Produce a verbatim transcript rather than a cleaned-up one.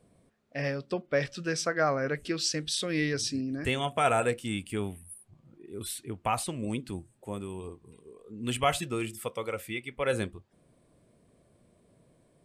É, eu tô perto dessa galera que eu sempre sonhei, assim, né? Tem uma parada que, que eu, eu, eu passo muito quando... Nos bastidores de fotografia, que, por exemplo...